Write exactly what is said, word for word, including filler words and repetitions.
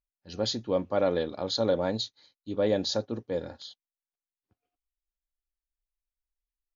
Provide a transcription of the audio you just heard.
Es va situar en paral·lel als alemanys i va llançar torpedes.